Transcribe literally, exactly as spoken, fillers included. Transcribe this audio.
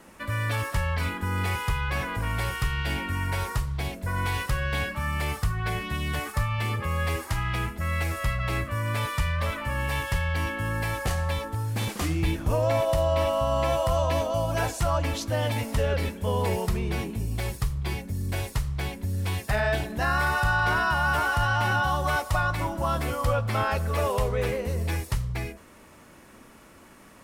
Behold, I saw you standing there before me, and now I found the wonder of my glory.